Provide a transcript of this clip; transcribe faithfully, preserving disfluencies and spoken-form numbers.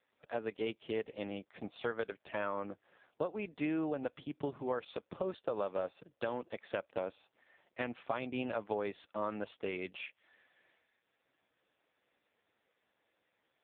as a gay kid in a conservative town, what we do when the people who are supposed to love us don't accept us, and finding a voice on the stage.